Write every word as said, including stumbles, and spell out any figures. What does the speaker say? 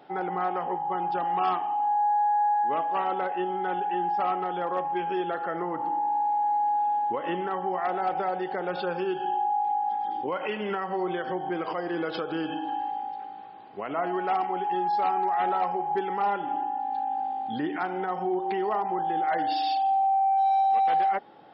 أن المال حبا جما وقال إن الإنسان لربه لكنود وإنه على ذلك لشهيد وإنه لحب الخير لشديد. ولا يلام الإنسان على حب المال لأنه قوام للعيش. وقد